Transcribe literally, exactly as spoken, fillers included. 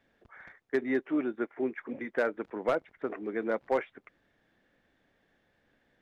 candidaturas a fundos comunitários aprovados, portanto uma grande aposta